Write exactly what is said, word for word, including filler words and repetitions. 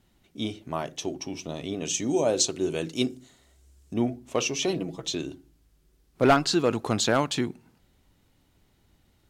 i maj to tusind og enogtyve og er altså blevet valgt ind nu for Socialdemokratiet. Hvor lang tid var du konservativ?